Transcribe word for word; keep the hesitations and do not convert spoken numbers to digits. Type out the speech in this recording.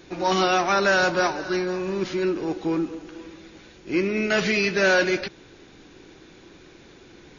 بعضها على بعض في الأكل إن في ذلك